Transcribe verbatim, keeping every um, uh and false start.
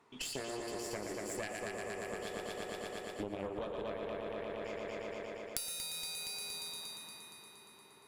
Each sound will sound exactly like the first, no matter what the language.